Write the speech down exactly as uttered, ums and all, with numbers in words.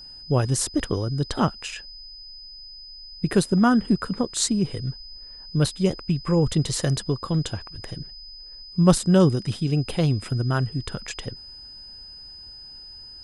Why the spittle and the touch? Because the man who could not see him must yet be brought into sensible contact with him, must know that the healing came from the man who touched him.